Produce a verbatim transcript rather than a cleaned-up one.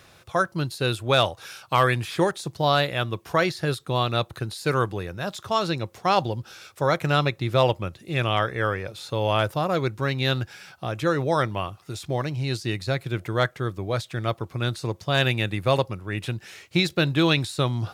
apartments as well are in short supply, and the price has gone up considerably, and that's causing a problem for economic development in our area. So I thought I would bring in uh, Jerry Warrenma this morning. He is the executive director of the Western Upper Peninsula Planning and Development Region. He's been doing some